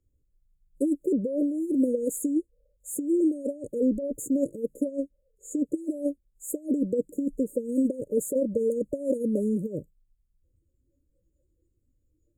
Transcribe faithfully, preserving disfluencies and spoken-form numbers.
इक बेलूर निवासी सीमेरा एल्बर्ट्स ने आख्या, शुक्र है साड़ी बक्खी तूफान का असर बड़ा भैड़ा नहीं है।